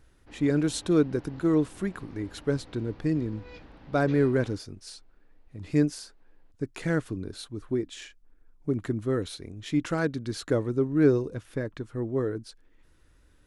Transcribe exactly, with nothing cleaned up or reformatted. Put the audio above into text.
She understood that the girl frequently expressed an opinion by mere reticence, and hence the carefulness with which, when conversing, she tried to discover the real effect of her words.